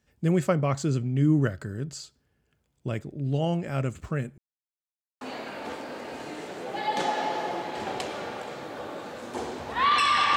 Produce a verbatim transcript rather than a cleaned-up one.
Then we find boxes of new records, like long out of print.